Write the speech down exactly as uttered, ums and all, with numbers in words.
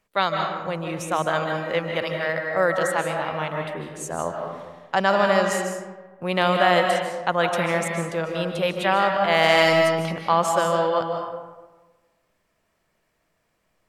from when you saw them and them getting hurt or just having that minor tweak. So another one is we know that athletic trainers can do a mean tape job and can also